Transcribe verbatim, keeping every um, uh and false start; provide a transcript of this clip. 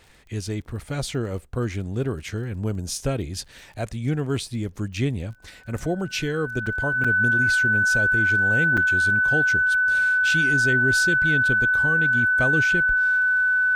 is a professor of Persian literature and women's studies at the University of Virginia and a former chair of the Department of Middle Eastern and South Asian Languages and Cultures. She is a recipient of the Carnegie Fellowship